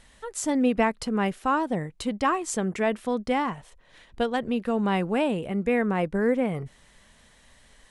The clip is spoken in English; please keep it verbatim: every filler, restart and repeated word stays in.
Don't send me back to my father to die some dreadful death, but let me go my way and bear my burden.